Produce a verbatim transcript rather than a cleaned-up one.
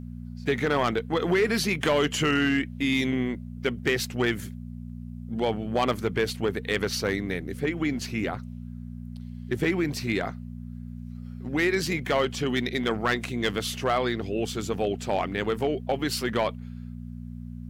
They're going to under... Where does he go to in the best we've... Well, one of the best we've ever seen then? If he wins here... If he wins here... Where does he go to in, in the ranking of Australian horses of all time? Now, we've all obviously got